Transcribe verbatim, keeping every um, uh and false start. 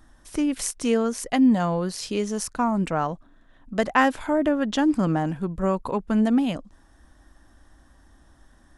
Thief steals and knows he is a scoundrel, but I've heard of a gentleman who broke open the mail.